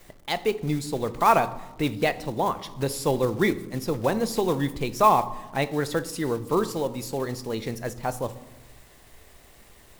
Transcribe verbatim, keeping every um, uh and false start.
epic new solar product they've yet to launch, the Solar Roof. And so when the Solar Roof takes off, I think we're going to start to see a reversal of these solar installations as Tesla